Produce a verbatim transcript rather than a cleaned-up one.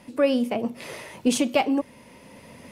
Breathing. You should get